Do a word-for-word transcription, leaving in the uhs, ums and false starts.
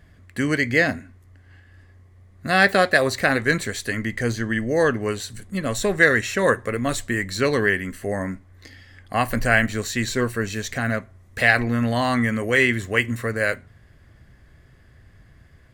do it again. Now, I thought that was kind of interesting because the reward was, you know, so very short, but it must be exhilarating for him. Oftentimes you'll see surfers just kind of paddling along in the waves waiting for that